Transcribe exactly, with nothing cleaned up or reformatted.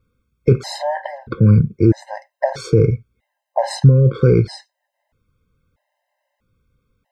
Its point is, say, a small place.